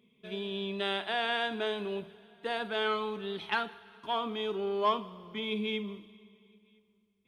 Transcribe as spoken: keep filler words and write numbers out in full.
الذين آمنوا اتبعوا الحق من ربهم